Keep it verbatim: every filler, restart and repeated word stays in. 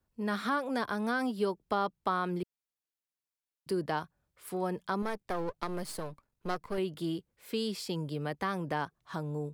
ꯅꯍꯥꯛꯅ ꯑꯉꯥꯡ ꯌꯣꯛꯄ ꯄꯥꯝꯂꯤꯕꯗꯨꯗ ꯐꯣꯟ ꯑꯃ ꯇꯧ ꯑꯃꯁꯨꯡ ꯃꯈꯣꯏꯒꯤ ꯐꯤꯁꯤꯡꯒꯤ ꯃꯇꯥꯡꯗ ꯍꯪꯎ꯫